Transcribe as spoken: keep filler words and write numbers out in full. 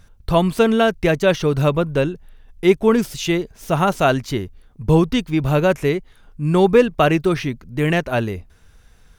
थॉम्पसनला त्याच्या शोधाबद्दल एकोणीसशे सहा सालचे भौतिक विभागाचे नोबेल पारितोषिक देण्यात आले.